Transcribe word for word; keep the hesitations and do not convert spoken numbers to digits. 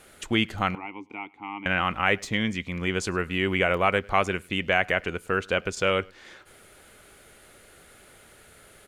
tweak on Rivals dot com, and on iTunes you can leave us a review. We got a lot of positive feedback after the first episode.